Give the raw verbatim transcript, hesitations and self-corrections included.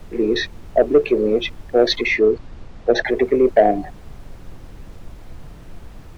release, Public Image first issue, was critically panned.